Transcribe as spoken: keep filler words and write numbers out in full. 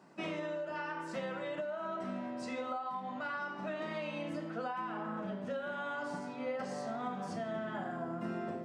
I tear it up till all my pains are cloud of dust. Yeah, sometimes